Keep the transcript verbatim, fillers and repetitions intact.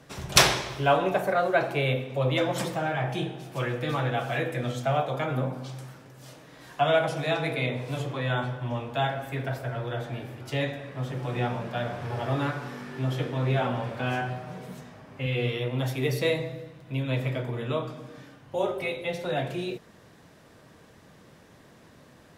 La única cerradura que podíamos instalar aquí, por el tema de la pared que nos estaba tocando, ha dado la casualidad de que no se podía montar ciertas cerraduras ni fichet, no se podía montar una garona, no se podía montar eh, una S I D S ni una I F K Cubre Lock, porque esto de aquí